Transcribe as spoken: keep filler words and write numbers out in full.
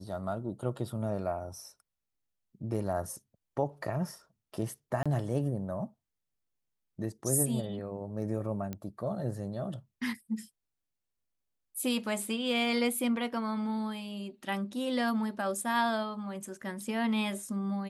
Gianmarco, y creo que es una de las, de las pocas que es tan alegre, ¿no? Después es Sí, medio, medio romántico el señor. sí, pues sí, él es siempre como muy tranquilo, muy pausado, muy en sus canciones,